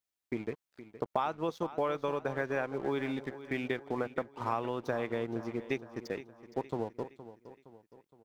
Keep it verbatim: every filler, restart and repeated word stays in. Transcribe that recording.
ফিল্ডে। তো পাঁচ বছর পরে ধরো দেখা যায় আমি ওই রিলেটেড ফিল্ডের কোন একটা ভালো জায়গায় নিজেকে দেখতে চাই প্রথমত।